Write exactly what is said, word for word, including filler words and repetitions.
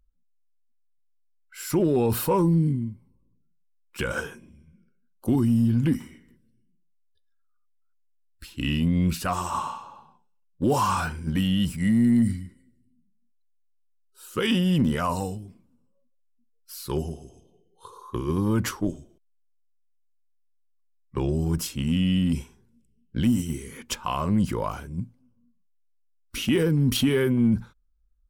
朔风枕归律，平沙万里余。飞鸟宿何处？芦旗猎长远，翩翩